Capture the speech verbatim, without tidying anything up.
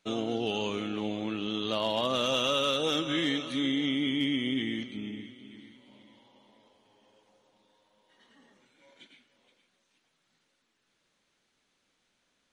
أول العابدين.